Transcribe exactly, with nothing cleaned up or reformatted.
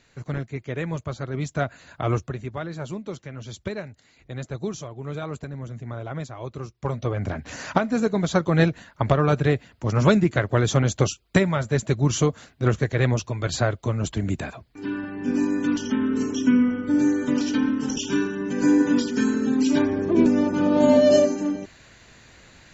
con el que queremos pasar revista a los principales asuntos que nos esperan en este curso. Algunos ya los tenemos encima de la mesa, otros pronto vendrán. Antes de conversar con él, Amparo Latre pues nos va a indicar cuáles son estos temas de este curso de los que queremos conversar con nuestro invitado.